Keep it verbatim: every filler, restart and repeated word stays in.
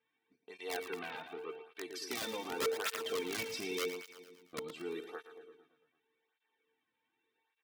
in the aftermath of a big scandal that occurred in twenty eighteen, but was really perfect.